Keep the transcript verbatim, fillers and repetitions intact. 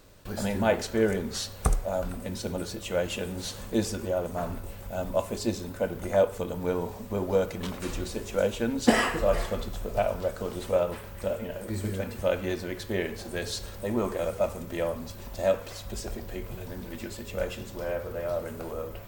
I mean, my experience um, in similar situations is that the Isle of Man um, office is incredibly helpful and will will work in individual situations. So I just wanted to put that on record as well, that, you know, with twenty-five years of experience of this, they will go above and beyond to help specific people in individual situations wherever they are in the world.